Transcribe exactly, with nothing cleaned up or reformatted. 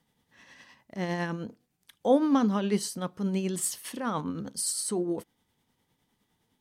Eh, om man har lyssnat på Nils Fram så